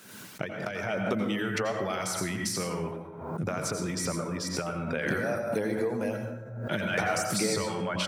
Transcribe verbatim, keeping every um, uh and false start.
I, I had the mirror drop last week, so that's at least, I'm at least done there. Yeah, there you go, man. And I have so much